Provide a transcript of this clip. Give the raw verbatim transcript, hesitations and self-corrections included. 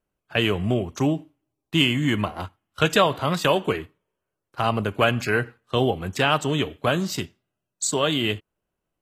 还有木猪、地狱马和教堂小鬼，他们的官职和我们家族有关系，所以